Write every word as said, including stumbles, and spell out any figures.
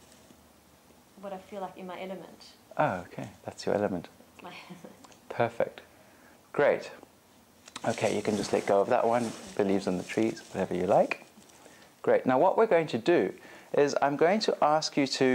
what I feel like in my element. Oh, okay. That's your element. My Perfect. Great. Okay, you can just let go of that one, the leaves on the trees, whatever you like. Great. Now what we're going to do is I'm going to ask you to